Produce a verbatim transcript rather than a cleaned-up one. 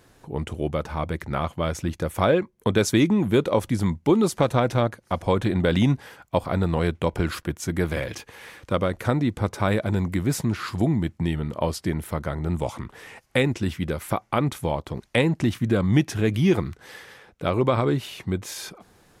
Grund Robert Habeck nachweislich der Fall. Und deswegen wird auf diesem Bundesparteitag ab heute in Berlin auch eine neue Doppelspitze gewählt. Dabei kann die Partei einen gewissen Schwung mitnehmen aus den vergangenen Wochen. Endlich wieder Verantwortung, endlich wieder mitregieren. Darüber habe ich mit